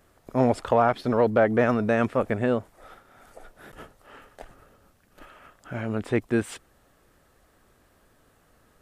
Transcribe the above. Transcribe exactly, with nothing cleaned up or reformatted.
Almost collapsed and rolled back down the damn fucking hill. Alright, I'm gonna take this